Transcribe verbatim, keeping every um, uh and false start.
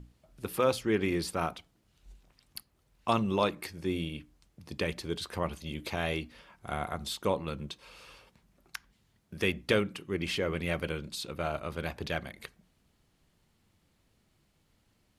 The first really is that, unlike the the data that has come out of the U K uh, and Scotland, they don't really show any evidence of a, of an epidemic.